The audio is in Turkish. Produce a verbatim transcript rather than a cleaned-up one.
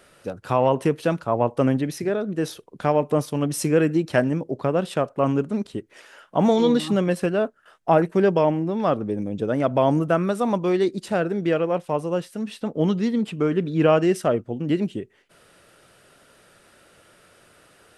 Yani kahvaltı yapacağım. Kahvaltıdan önce bir sigara, bir de so- kahvaltıdan sonra bir sigara diye kendimi o kadar şartlandırdım ki. Ama onun Eyvah. dışında mesela alkole bağımlılığım vardı benim önceden. Ya bağımlı denmez ama böyle içerdim, bir aralar fazlalaştırmıştım. Onu dedim ki böyle bir iradeye sahip oldum. Dedim ki